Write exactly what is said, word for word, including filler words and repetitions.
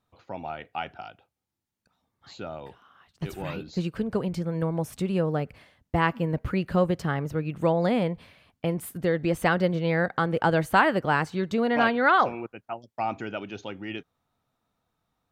from my iPad. Oh my so gosh, that's it right. was because you couldn't go into the normal studio like back in the pre-COVID times where you'd roll in and there'd be a sound engineer on the other side of the glass. You're doing it right. on your own. Someone with a teleprompter that would just like read it.